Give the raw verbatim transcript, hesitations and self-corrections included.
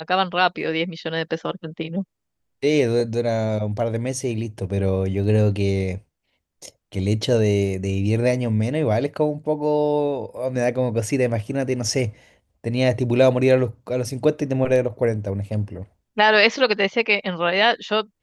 Acaban rápido, diez millones de pesos argentinos. Sí, du- dura un par de meses y listo, pero yo creo que, que el hecho de, de vivir de años menos igual es como un poco, oh, me da como cosita, imagínate, no sé, tenía estipulado morir a los, a los cincuenta y te mueres a los cuarenta, un ejemplo. Claro, eso es lo que te decía que en realidad yo